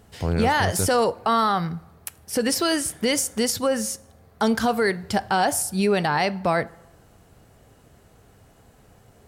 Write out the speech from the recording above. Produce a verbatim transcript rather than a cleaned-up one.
Yeah. So, um, so this was, this, this was uncovered to us, you and I, Bart.